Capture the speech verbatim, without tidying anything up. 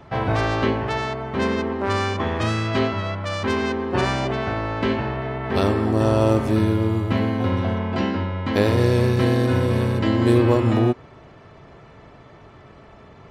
Amável é meu amor.